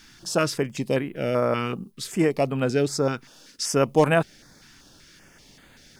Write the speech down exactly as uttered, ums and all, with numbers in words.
Să-ți felicitări, fie ca Dumnezeu să, să pornească